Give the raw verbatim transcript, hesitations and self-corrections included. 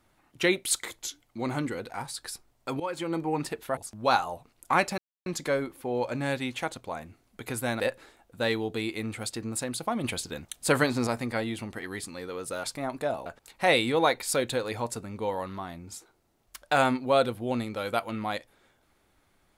Japes one hundred asks, what is your number one tip for owls? Well, I tend to go for a nerdy chatterplane, because then they will be interested in the same stuff I'm interested in. So for instance, I think I used one pretty recently that was a Scout Girl. Hey, you're like so totally hotter than Goron Mines. Um, word of warning though, that one might